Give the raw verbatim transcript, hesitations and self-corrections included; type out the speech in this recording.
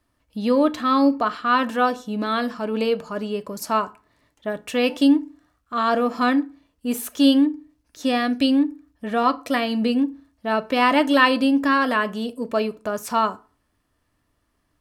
यो ठाउँ पाहाड र हिमालहरूले भरिएको छ र ट्रेकिङ, आरोहण, स्किइङ, क्याम्पिङ, रक क्लाइम्बिङ र प्याराग्लाइडिङका लागि उपयुक्त छ।